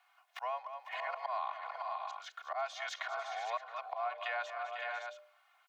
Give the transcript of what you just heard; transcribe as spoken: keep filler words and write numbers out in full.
From Panama, this is Gracias Kurt. Love the podcast.